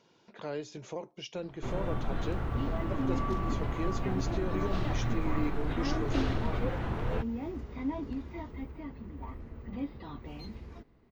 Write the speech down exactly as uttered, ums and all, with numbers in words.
Kreis den Fortbestand gefordert hatte, hatte das Bundesverkehrsministerium die Stilllegung beschlossen.